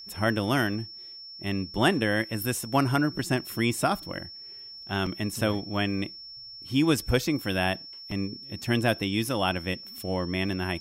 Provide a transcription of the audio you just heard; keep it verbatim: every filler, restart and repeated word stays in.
It's hard to learn. And Blender is this one hundred percent free software. Um, and so right. when he was pushing for that, and it turns out they use a lot of it for Man in the High